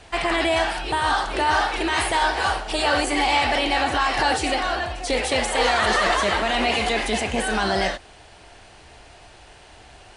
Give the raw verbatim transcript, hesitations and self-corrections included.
Kind of deal, low, go, keep myself. He always in the air, but he never fly. Coach, he's a chip, chip, sailor, chip, chip. When I make a drip, just a kiss him on the lip.